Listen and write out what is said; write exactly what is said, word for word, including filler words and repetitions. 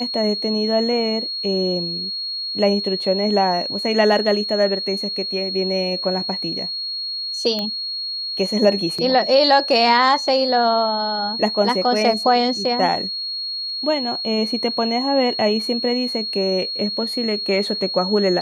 Está detenido a leer em, las instrucciones, la, o sea, y la larga lista de advertencias que tie- viene con las pastillas, Sí. que ese es Y lo, larguísimo. y lo que hace y lo, Las las consecuencias y consecuencias. tal. Bueno, eh, si te pones a ver, ahí siempre dice que es posible que eso te coagule